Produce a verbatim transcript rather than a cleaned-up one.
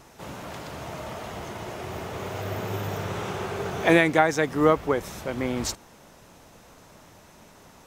And then guys I grew up with, I mean,